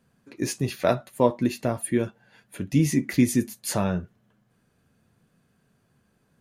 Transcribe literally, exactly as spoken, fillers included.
ist nicht verantwortlich dafür, für diese Krise zu zahlen.